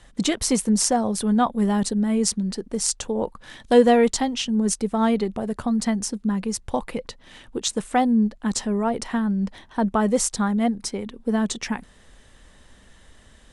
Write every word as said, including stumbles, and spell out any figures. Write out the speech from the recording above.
The gypsies themselves were not without amazement at this talk, though their attention was divided by the contents of Maggie's pocket, which the friend at her right hand had by this time emptied without attraction.